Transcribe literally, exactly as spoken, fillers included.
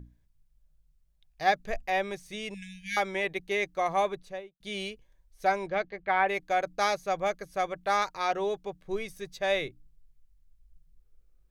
FMC Novamed के कहब छै कि सङ्घक कार्यकर्तासभक सबटा आरोप फुसि छै।